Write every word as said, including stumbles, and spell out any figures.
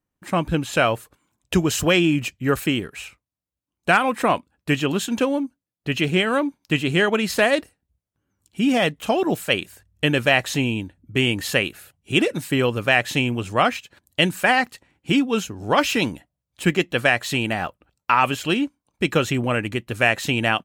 Trump himself to assuage your fears. Donald Trump, did you listen to him? Did you hear him? Did you hear what he said? He had total faith in the vaccine being safe. He didn't feel the vaccine was rushed. In fact, he was rushing to get the vaccine out. Obviously, because he wanted to get the vaccine out